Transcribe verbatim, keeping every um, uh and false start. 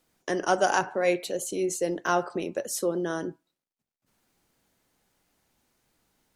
and other apparatus used in alchemy but saw none.